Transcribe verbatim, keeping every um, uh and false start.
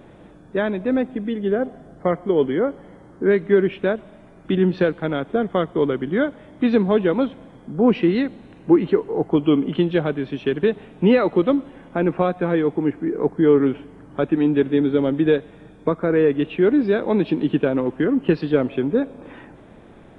Yani demek ki bilgiler farklı oluyor ve görüşler, bilimsel kanaatler farklı olabiliyor. Bizim hocamız bu şeyi, bu iki okuduğum ikinci hadisi şerifi, niye okudum? Hani Fatiha'yı okumuş, okuyoruz, hatim indirdiğimiz zaman bir de Bakara'ya geçiyoruz ya, onun için iki tane okuyorum, keseceğim şimdi.